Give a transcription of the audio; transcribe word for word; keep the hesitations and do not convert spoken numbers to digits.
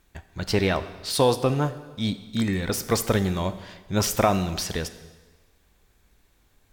Материал создано и или распространено иностранным средством